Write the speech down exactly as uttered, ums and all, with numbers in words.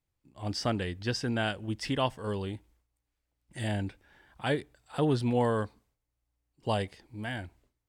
on Sunday, just in that we teed off early, and I I was more like, man,